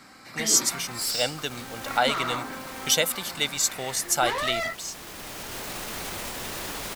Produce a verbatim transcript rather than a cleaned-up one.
Zwischen Fremdem und Eigenem beschäftigt Lévi-Strauss zeitlebens.